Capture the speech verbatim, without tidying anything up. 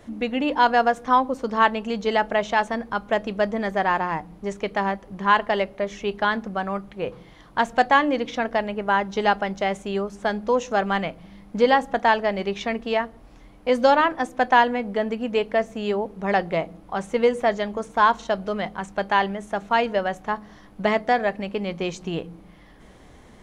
बिगड़ी अव्यवस्थाओं को सुधारने के लिए जिला प्रशासन अब प्रतिबद्ध नजर आ रहा है, जिसके तहत धार कलेक्टर श्रीकांत बनोट के अस्पताल निरीक्षण करने के बाद जिला पंचायत सीईओ संतोष वर्मा ने जिला अस्पताल का निरीक्षण किया। इस दौरान अस्पताल में गंदगी देखकर सीईओ भड़क गए और सिविल सर्जन को साफ शब्दों में अस्पताल में सफाई व्यवस्था बेहतर रखने के निर्देश दिए।